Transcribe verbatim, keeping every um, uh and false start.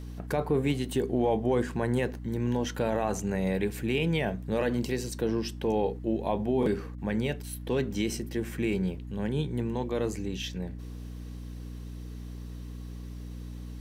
Как вы видите, у обоих монет немножко разные рифления, но ради интереса скажу, что у обоих монет сто десять рифлений, но они немного различны.